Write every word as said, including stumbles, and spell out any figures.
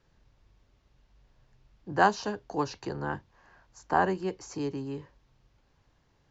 даша кошкина старые серии